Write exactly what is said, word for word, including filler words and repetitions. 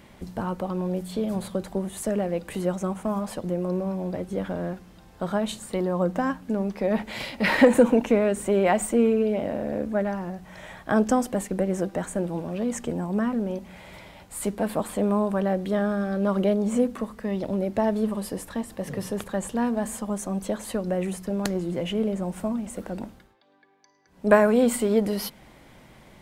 Par rapport à mon métier, on se retrouve seul avec plusieurs enfants hein, sur des moments, on va dire, euh, rush, c'est le repas. Donc euh, donc euh, c'est assez euh, voilà, intense parce que ben, les autres personnes vont manger, ce qui est normal, mais c'est pas forcément voilà, bien organisé pour qu'on n'ait pas à vivre ce stress, parce que ce stress-là va se ressentir sur ben, justement les usagers, les enfants, et c'est pas bon. Bah oui, essayer de...